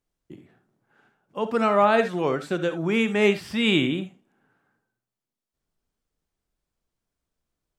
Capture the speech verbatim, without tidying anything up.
Open our eyes, Lord, so that we may see